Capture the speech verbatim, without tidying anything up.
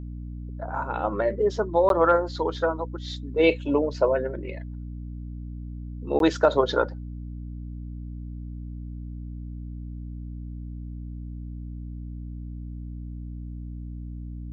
हाँ, मैं भी सब बोर हो रहा था, सोच रहा था कुछ देख लूं, समझ में नहीं आया। मूवीज का सोच रहा था।